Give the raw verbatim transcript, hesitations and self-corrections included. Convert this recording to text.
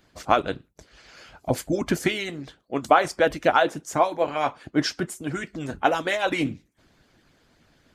fallen. Auf gute Feen und weißbärtige alte Zauberer mit spitzen Hüten à la Merlin.